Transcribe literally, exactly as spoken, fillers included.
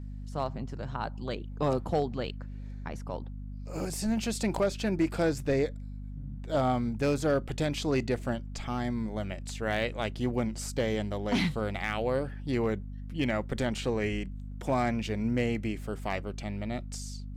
off into the hot lake or cold lake, ice cold? Oh, it's an interesting question because they, um, those are potentially different time limits, right? Like you wouldn't stay in the lake for an hour. You would, you know, potentially plunge and maybe for five or ten minutes.